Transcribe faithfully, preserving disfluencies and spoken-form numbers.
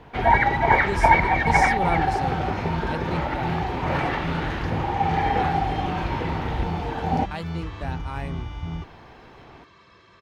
This, this is what I'm saying. I think that I think that I'm